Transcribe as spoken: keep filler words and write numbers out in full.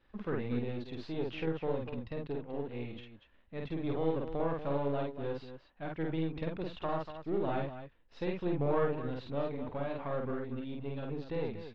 comforting it is to see a cheerful and contented old age, and to behold a poor fellow like this, after being tempest-tossed through life, safely moored in a snug and quiet harbor in the evening of his days.